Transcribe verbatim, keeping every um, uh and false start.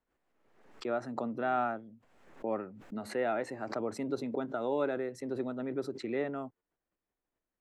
que vas a encontrar por, no sé, a veces hasta por ciento cincuenta dólares, ciento cincuenta mil pesos chilenos.